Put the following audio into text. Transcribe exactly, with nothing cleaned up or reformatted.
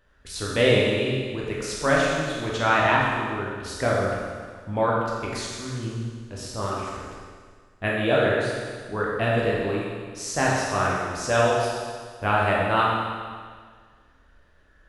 survey with expressions which I afterward discovered marked extreme astonishment, and the others were evidently satisfying themselves that I had not